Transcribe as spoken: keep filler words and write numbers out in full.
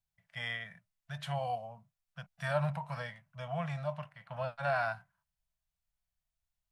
que de hecho te, te dan un poco de, de bullying, ¿no? Porque como era